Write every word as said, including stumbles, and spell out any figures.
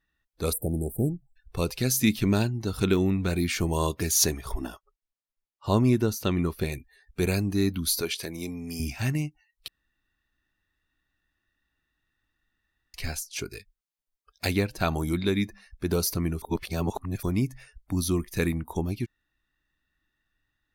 داستانیموفون پادکستی که من داخل اون برای شما قصه میخونم. حامی داستانیموفون برند دوست داشتنی میهن کست شده. اگر تمایل دارید به داستانیموفون پیام کنید، بزرگترین کمک